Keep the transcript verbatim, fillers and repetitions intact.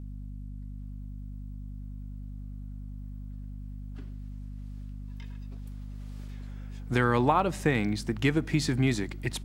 There are a lot of things that give a piece of music its